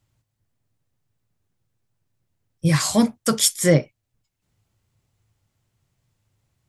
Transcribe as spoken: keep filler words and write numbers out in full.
いや、ほんときつい。